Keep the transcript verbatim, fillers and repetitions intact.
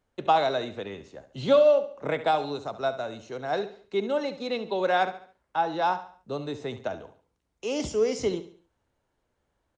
paga la diferencia. Yo recaudo esa plata adicional que no le quieren cobrar allá donde se instaló. Eso es el